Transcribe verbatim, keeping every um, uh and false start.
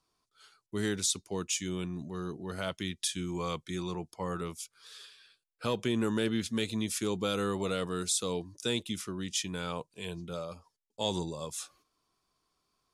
we're here to support you, and we're we're happy to uh, be a little part of helping or maybe making you feel better or whatever. So thank you for reaching out, and uh, all the love.